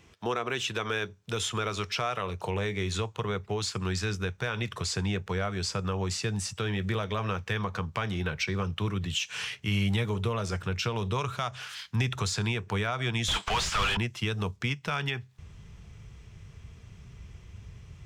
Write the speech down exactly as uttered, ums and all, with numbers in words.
Moram reći da, me, da su me razočarale kolege iz oporbe, posebno iz S D P-a, nitko se nije pojavio sad na ovoj sjednici, to im je bila glavna tema kampanje, inače Ivan Turudić i njegov dolazak na čelo D O R H-a, nitko se nije pojavio, nisu postavili niti jedno pitanje.